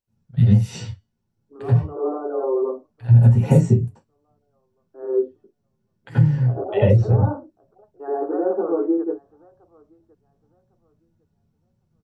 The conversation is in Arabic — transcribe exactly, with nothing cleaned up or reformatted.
ماشي. هتتحسب. ماشي.